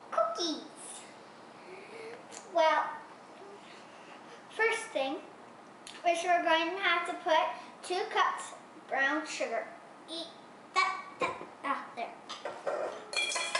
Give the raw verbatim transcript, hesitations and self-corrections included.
Cookies. Well, first thing is we're going to have to put two cups brown sugar. Eat that, that, ah, there.